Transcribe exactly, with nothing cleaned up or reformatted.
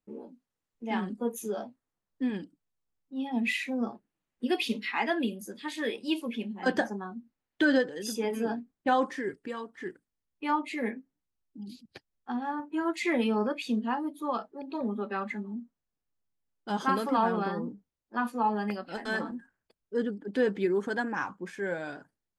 两个字，嗯，厌世了，一个品牌的名字，它是衣服品牌的名字吗？呃、对对对，鞋子，标志，标志，标志，嗯啊，标志，有的品牌会做用动物做标志吗？呃，很多品牌用动物，拉夫劳伦那个牌子吗？呃，对对，比如说的马不是